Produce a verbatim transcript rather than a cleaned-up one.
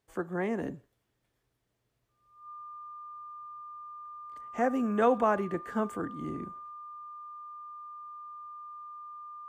for granted. Having nobody to comfort you.